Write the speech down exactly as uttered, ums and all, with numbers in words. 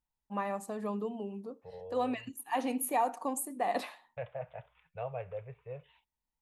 o maior São João do mundo. Pelo Pô. menos a gente se autoconsidera. Não, mas deve ser.